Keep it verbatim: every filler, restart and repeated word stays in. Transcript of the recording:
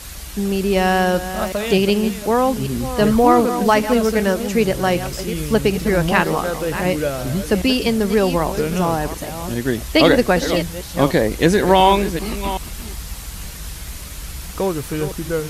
media oh, dating world, the more likely we're going to treat it like flipping through a catalog, right? Mm-hmm. So be in the real world is all I would say. I agree. Thank okay. you for the question. Okay, is it wrong? Go to